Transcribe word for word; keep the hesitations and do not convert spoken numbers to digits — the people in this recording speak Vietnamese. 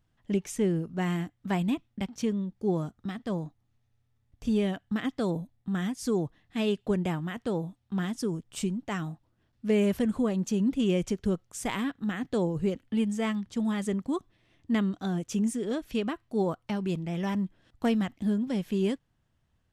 lịch sử và vài nét đặc trưng của Mã Tổ. Thìa Mã Tổ, Má Rù hay quần đảo Mã Tổ, Má Rù Chuyến Tàu. Về phân khu hành chính thì trực thuộc xã Mã Tổ, huyện Liên Giang, Trung Hoa Dân Quốc, nằm ở chính giữa phía bắc của eo biển Đài Loan, quay mặt hướng về phía